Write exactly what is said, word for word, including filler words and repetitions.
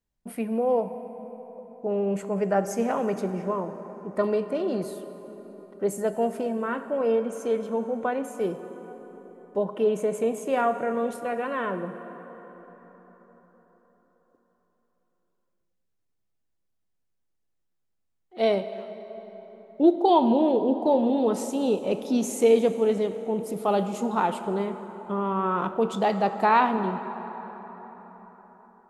Confirmou com os convidados se realmente eles vão? E também tem isso. Precisa confirmar com eles se eles vão comparecer, porque isso é essencial para não estragar nada. É, o comum, o comum assim é que seja, por exemplo, quando se fala de churrasco, né? A a quantidade da carne